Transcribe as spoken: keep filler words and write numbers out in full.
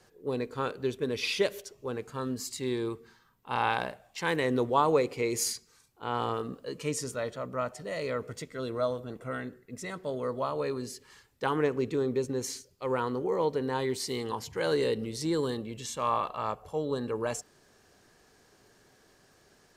when it com there's been a shift when it comes to uh, China. In the Huawei case, um, cases that I brought today are a particularly relevant current example where Huawei was dominantly doing business around the world, and now you're seeing Australia, New Zealand. You just saw uh, Poland arrest